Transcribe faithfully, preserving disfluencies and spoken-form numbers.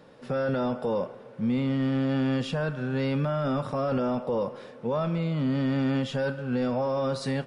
فلق من شر ما خلق ومن شر غاسق